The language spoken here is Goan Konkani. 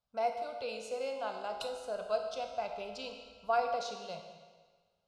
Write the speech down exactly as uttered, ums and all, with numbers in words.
मॅथ्यू टेइसेरे नाल्लाचें सरबत चें पॅकेजींग वायट आशिल्लें.